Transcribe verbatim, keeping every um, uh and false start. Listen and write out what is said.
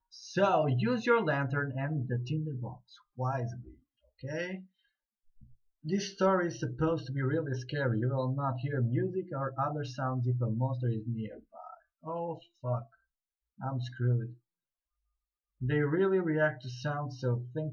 So use your lantern and the tinderbox wisely, okay? This story is supposed to be really scary. You will not hear music or other sounds if a monster is nearby. Oh fuck, I'm screwed. They really react to sound, so think